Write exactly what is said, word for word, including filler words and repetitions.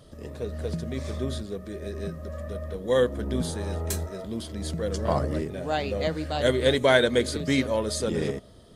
Because to me, producers are be, it, it, the, the, the word producer is, is, is loosely spread around oh, yeah. right now. Right, you know? everybody. Every, anybody that makes a beat, all of a sudden. Yeah.